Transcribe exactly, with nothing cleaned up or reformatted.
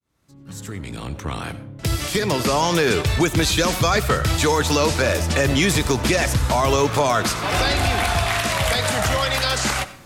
Streaming on Prime. Kimmel's All New with Michelle Pfeiffer, George Lopez, and musical guest Arlo Parks. Thank you. Thanks for joining us.